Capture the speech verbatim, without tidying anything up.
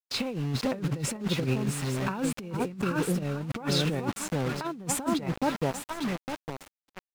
changed over the centuries, as did impasto and brushstrokes, and the subject